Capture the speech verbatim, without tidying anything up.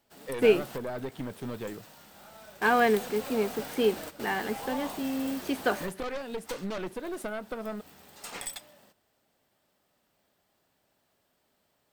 Eran sí. las peleas de Kimetsu no Yaiba. Ah, bueno, es que Kimetsu, sí, la, la historia sí chistosa. La historia, la histo- no, la historia la están tratando